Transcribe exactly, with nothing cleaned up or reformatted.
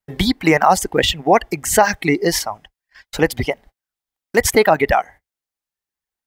deeply and ask the question, what exactly is sound? So let's begin. Let's take our guitar.